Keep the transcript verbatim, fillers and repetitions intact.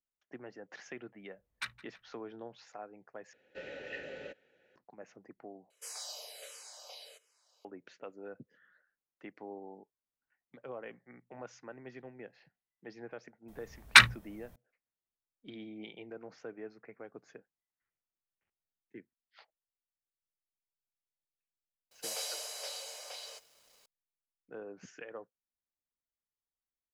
imagina, terceiro dia, e as pessoas não sabem que vai ser. Começam tipo. Apocalipse, estás a ver? Tipo. Agora, uma semana, imagina um mês. Imagina estar tipo no décimo quinto dia e ainda não saberes o que é que vai acontecer. Tipo. Sim. Uh, era.